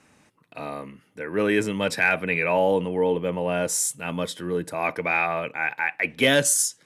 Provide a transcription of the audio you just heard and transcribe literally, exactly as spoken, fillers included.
Um, there really isn't much happening at all in the world of M L S. Not much to really talk about. I, I, I guess